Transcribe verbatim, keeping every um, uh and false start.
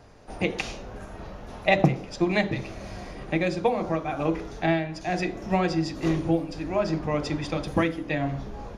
Epic. Epic. It's called an epic. And it goes to the bottom of the product backlog, and as it rises in importance, as it rises in priority, we start to break it down